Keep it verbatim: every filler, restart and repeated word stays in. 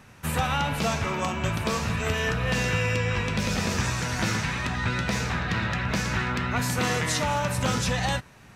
Sounds like a wonderful thing. I said, Charles, don't you ever